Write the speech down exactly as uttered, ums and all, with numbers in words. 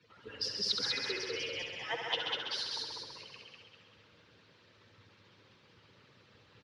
who is described as being an adjunct.